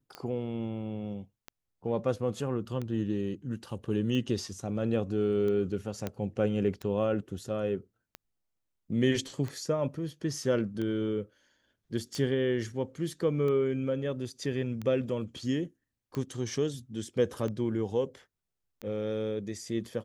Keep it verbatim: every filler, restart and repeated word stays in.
qu'on qu'on va pas se mentir, le Trump, il est ultra polémique et c'est sa manière de, de faire sa campagne électorale, tout ça. Et... Mais je trouve ça un peu spécial de, de se tirer, je vois plus comme euh, une manière de se tirer une balle dans le pied qu'autre chose, de se mettre à dos l'Europe, euh, d'essayer de faire